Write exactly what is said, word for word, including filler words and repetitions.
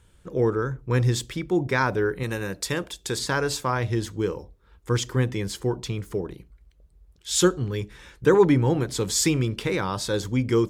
order when his people gather in an attempt to satisfy his will. First Corinthians fourteen forty. Certainly, there will be moments of seeming chaos as we go